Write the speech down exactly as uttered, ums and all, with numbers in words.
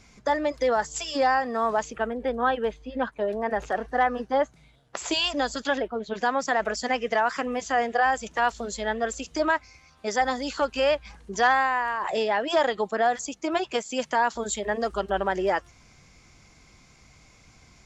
totalmente vacía, no, básicamente no hay vecinos que vengan a hacer trámites. Sí, nosotros le consultamos a la persona que trabaja en mesa de entrada si estaba funcionando el sistema. Ella nos dijo que ya eh, había recuperado el sistema y que sí estaba funcionando con normalidad.